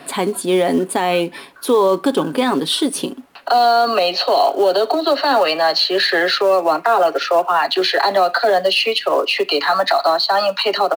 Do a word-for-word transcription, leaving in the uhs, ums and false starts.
残疾人在做各种各样的事情。呃，没错，我的工作范围呢，其实说往大了的说话，就是按照客人的需求去给他们找到相应配套的